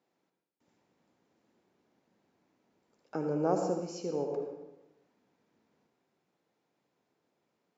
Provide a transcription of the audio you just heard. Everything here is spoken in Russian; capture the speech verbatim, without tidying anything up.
ананасовый сироп